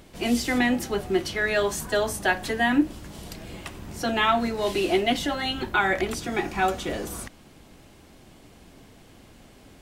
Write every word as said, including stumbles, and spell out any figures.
instruments with material still stuck to them. So now we will be initialing our instrument pouches.